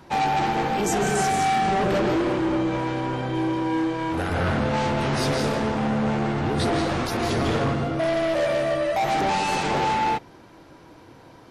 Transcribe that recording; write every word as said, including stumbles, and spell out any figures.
Is this problem? Nah, this is